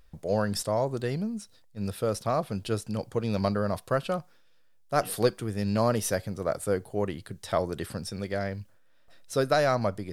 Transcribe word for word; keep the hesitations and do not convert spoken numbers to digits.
boring style, the Demons, in the first half and just not putting them under enough pressure. That flipped within ninety seconds of that third quarter. You could tell the difference in the game. So they are my biggest